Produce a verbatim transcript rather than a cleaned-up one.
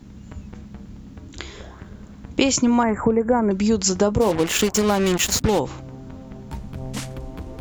песня мои хулиганы бьют за добро большие дела меньше слов.